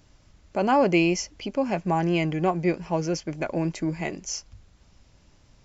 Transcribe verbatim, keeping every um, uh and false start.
but nowadays people have money and do not build houses with their own two hands